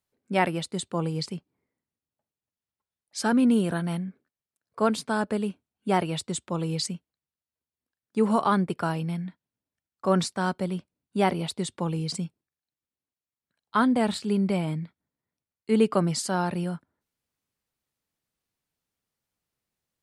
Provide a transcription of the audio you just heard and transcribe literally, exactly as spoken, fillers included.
järjestyspoliisi. Sami Niiranen, konstaapeli, järjestyspoliisi. Juho Antikainen, konstaapeli, järjestyspoliisi. Anders Lindén, ylikomissaario,